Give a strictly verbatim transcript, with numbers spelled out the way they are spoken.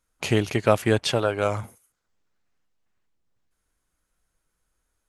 खेल के काफी अच्छा लगा।